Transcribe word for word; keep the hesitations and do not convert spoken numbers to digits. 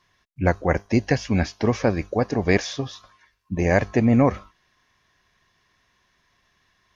La cuarteta es una estrofa de cuatro versos de arte menor.